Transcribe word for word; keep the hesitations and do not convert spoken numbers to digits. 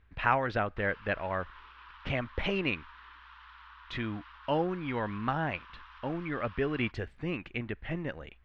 powers out there that are campaigning to own your mind, own your ability to think independently.